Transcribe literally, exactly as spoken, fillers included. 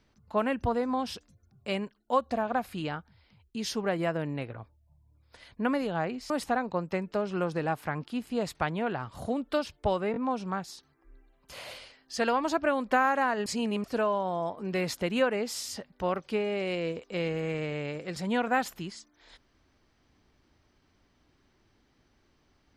con el Podemos en otra grafía y subrayado en negro. No me digáis, no estarán contentos los de la franquicia española. Juntos Podemos más. Se lo vamos a preguntar al ministro de Exteriores porque eh, el señor Dastis